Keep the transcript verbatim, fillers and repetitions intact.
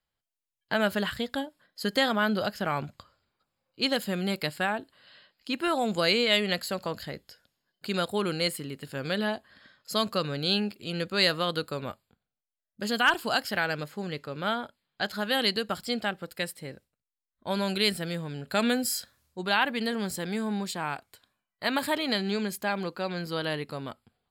أما في الحقيقة ce terme عنده أكثر عمق. إذا فهمناه كفعل qui peut renvoyer à une action concrète. كما يقولوا الناس اللي تفهملها sans communing il ne peut y avoir de commun. باش نتعرفوا أكثر على مفهوم les communs à travers les deux parties نتاع البودكاست هذا. en anglais نسميهم commons وبالعربي نجم نسميهم مشاعات. أما خلينا اليوم نستعملوا commons ولا les communs.